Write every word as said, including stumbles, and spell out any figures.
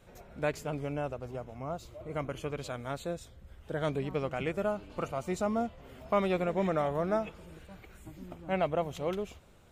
Εντάξει, ήταν δύο νέα τα παιδιά από εμάς. Είχαν περισσότερες ανάσες. Τρέχαν το γήπεδο καλύτερα. Προσπαθήσαμε. Πάμε για τον επόμενο αγώνα. Ένα μπράβο σε όλους.